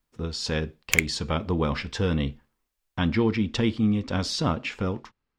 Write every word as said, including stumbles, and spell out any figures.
the said case about the Welsh attorney, and Georgie, taking it as such, felt